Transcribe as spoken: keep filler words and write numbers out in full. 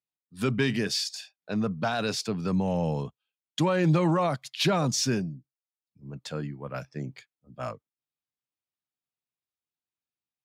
the biggest and the baddest of them all, Dwayne The Rock Johnson. I'm going to tell you what I think about